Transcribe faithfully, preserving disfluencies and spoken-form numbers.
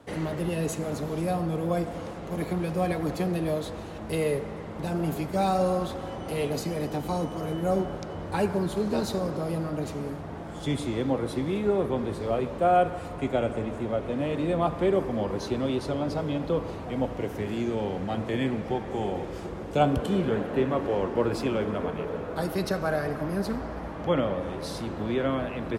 En materia de ciberseguridad, donde Uruguay, por ejemplo, toda la cuestión de los eh, damnificados, eh, los ciberestafados por el Grow, ¿hay consultas o todavía no han recibido? Sí, sí, hemos recibido, dónde se va a dictar, qué características va a tener y demás, pero como recién hoy es el lanzamiento, hemos preferido mantener un poco tranquilo el tema, por, por decirlo de alguna manera. ¿Hay fecha para el comienzo? Bueno, si pudiera empezar